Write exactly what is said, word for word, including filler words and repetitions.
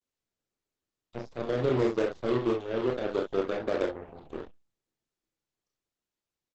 از تمام لذتهای دنیای غذا خوردن بدمون مونده.